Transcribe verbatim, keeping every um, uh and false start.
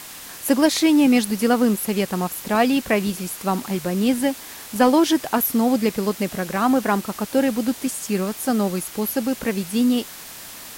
Соглашение между Деловым советом Австралии и правительством Альбанезе заложит основу для пилотной программы, в рамках которой будут тестироваться новые способы проведения